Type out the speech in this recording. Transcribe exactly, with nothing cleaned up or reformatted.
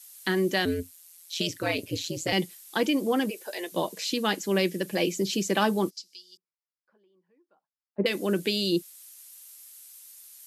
And um, she's great because she said, I didn't want to be put in a box. She writes all over the place. And she said, I want to be Colleen Hoover. I don't want to be